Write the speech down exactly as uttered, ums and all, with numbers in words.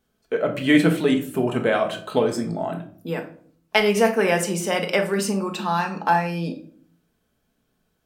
a beautifully thought about closing line. Yeah. And exactly as he said, every single time I